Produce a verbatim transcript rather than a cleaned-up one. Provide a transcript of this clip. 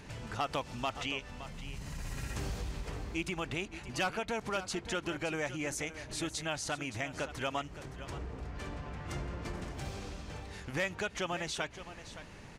ঘাতক মাতৃয়ে ইতিমধ্যে জাকাৰ্টাৰ পৰা চিত্ৰদুৰ্গালৈ আহি আছে সূচনাৰ স্বামী ভেংকটৰমণ ভেংকটৰমণে